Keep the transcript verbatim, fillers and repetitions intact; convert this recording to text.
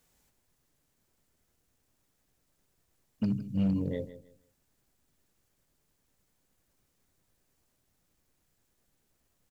Hmm, ya.